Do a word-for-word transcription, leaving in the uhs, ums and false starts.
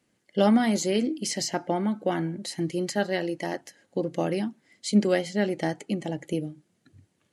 L'home és ell i se sap home quan, sentint-se realitat corpòria, s'intueix realitat intel·lectiva.